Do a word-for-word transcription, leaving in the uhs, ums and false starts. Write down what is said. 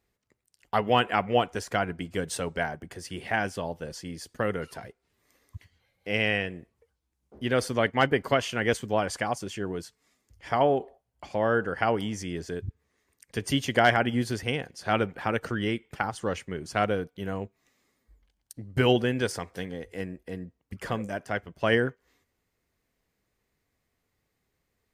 I want I want this guy to be good so bad because he has all this. He's prototype. And, you know, so like my big question, I guess, with a lot of scouts this year was how hard or how easy is it to teach a guy how to use his hands, how to how to create pass rush moves, how to, you know, build into something and and become that type of player.